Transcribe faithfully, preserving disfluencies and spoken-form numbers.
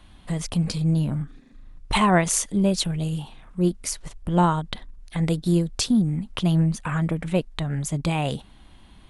Let's continue. Paris literally reeks with blood, and the guillotine claims a hundred victims a day.